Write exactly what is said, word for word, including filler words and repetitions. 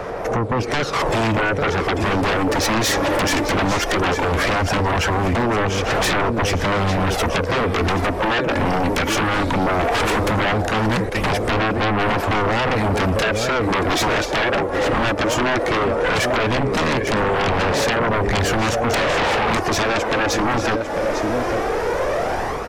propuestas y ya pues a partir del día veintiséis pues esperamos que la confianza de los ejecutivos sea depositada en nuestro partido, el Partido Popular, en mi persona como futuro alcalde, y espero no aflorar e intentar ser lo que sea hasta ahora, una persona que es coherente y que sabe lo que son las cosas necesarias para ese momento.